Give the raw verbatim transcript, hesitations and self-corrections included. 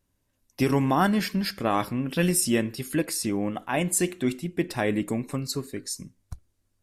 Die romanischen Sprachen realisieren die Flexion einzig durch die Beteiligung von Suffixen.